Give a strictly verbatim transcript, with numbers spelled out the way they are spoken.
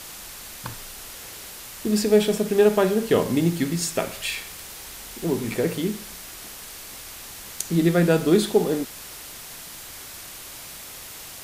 E você vai achar essa primeira página aqui, ó, Minikube Start. Eu vou clicar aqui. E ele vai dar dois comandos.